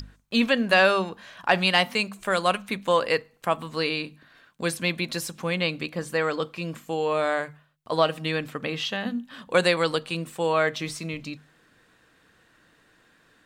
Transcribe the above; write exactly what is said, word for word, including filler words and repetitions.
Even though, I mean, I think for a lot of people, it probably was maybe disappointing because they were looking for a lot of new information, or they were looking for juicy new details.